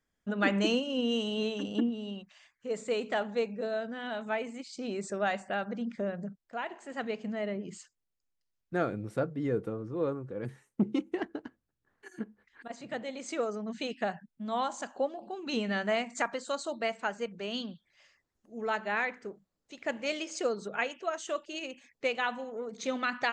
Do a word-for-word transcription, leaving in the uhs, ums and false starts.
Mas nem em, em receita vegana vai existir isso, vai, você tá brincando. Claro que você sabia que não era isso. Não, eu não sabia, eu tava zoando, cara. Mas fica delicioso, não fica? Nossa, como combina, né? Se a pessoa souber fazer bem o lagarto, fica delicioso. Aí tu achou que pegava, o- tinha uma